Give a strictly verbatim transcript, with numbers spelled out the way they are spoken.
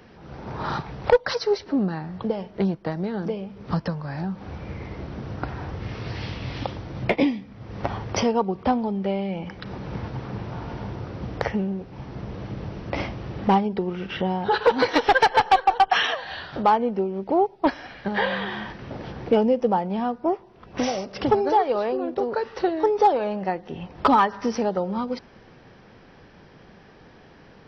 꼭 해주고 싶은 말이 네. 있다면 네. 어떤 거예요? 제가 못한 건데 그 많이 놀으라 많이 놀고 어. 연애도 많이 하고 뭐 어떻게 혼자 여행도 똑같아. 혼자 여행 가기 그거 아직도 제가 너무 하고 싶어요.